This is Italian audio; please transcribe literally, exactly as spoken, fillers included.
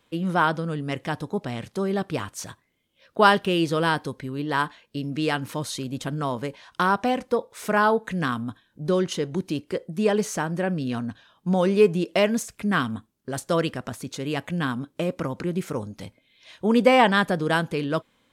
invadono il mercato coperto e la piazza. Qualche isolato più in là, in via Anfossi diciannove, ha aperto Frau Knam, dolce boutique di Alessandra Mion, moglie di Ernst Knam. La storica pasticceria Knam è proprio di fronte. Un'idea nata durante il lockdown